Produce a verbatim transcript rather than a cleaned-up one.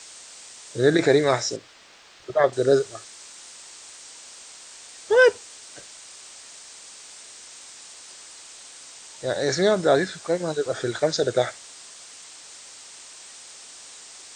نيللي كريم احسن. محمود عبد الرازق احسن. وات؟ يعني ياسمين عبد العزيز في القايمة هتبقى في الخمسة اللي تحت.